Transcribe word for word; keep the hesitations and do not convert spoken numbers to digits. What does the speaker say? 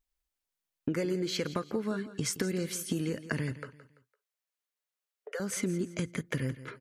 Галина Щербакова. История в стиле рэп. Дался мне этот рэп.